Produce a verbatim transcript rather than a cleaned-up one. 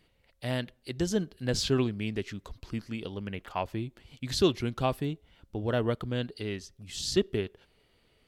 And it doesn't necessarily mean that you completely eliminate coffee. You can still drink coffee, but what I recommend is you sip it